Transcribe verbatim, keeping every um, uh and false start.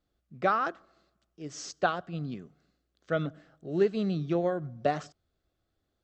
God is stopping you from living your best